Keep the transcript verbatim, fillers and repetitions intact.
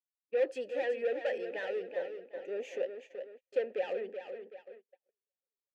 有几天原本应该要运动，我就会选先不要运动。